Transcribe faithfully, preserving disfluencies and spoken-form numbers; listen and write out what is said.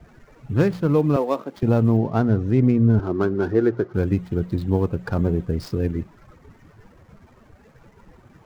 ושלום לאורחת שלנו, אנה זימין, המנהלת הכללית של התזמורת הקאמרית הישראלית.